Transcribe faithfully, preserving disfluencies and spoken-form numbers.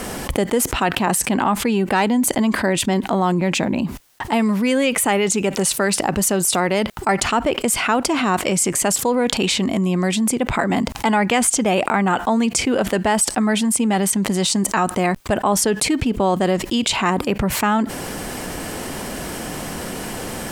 that this podcast can offer you guidance and encouragement along your journey. I'm really excited to get this first episode started. Our topic is how to have a successful rotation in the emergency department, and our guests today are not only two of the best emergency medicine physicians out there, but also two people that have each had a profound